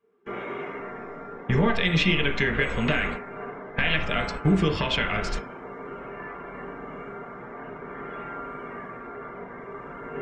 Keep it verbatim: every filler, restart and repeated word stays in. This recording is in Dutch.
Je hoort energieredacteur Bert van Dijk. Hij legt uit hoeveel gas er uitstroomt.